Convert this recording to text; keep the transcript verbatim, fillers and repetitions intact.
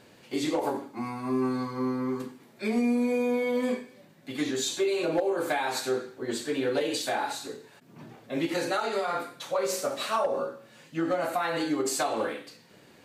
is you go from mm, mm, because you're spinning the motor faster or you're spinning your legs faster. And because now you have twice the power, you're going to find that you accelerate.